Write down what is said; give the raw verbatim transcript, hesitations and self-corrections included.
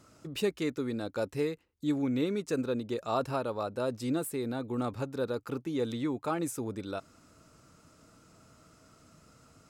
ಲಭ್ಯಕೇತುವಿನ ಕಥೆ ಇವು ನೇಮಿಚಂದ್ರನಿಗೆ ಆಧಾರವಾದ ಜಿನಸೇನ ಗುಣಭದ್ರರ ಕೃತಿಯಲ್ಲಿಯೂ ಕಾಣಿಸುವುದಿಲ್ಲ.